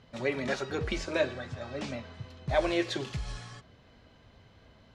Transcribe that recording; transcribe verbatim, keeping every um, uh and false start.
Wait a minute, that's a good piece of letters right there. Wait a minute. That one is too.